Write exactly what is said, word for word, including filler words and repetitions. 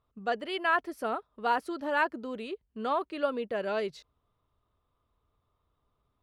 बद्रीनाथसँ वासुधराक दूरी नओ किलोमीटर अछि।